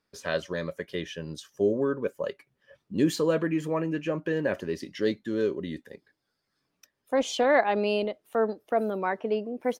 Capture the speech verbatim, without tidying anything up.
has ramifications forward with like new celebrities wanting to jump in after they see Drake do it? What do you think? For sure. I mean, from from the marketing perspective,